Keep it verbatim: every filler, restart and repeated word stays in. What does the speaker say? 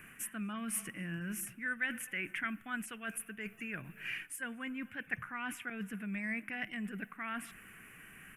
the most is, you're a red state, Trump won, so what's the big deal? So when you put the crossroads of America into the cross